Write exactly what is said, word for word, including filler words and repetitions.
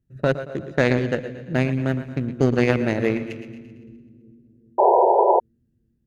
First child nine months into their marriage.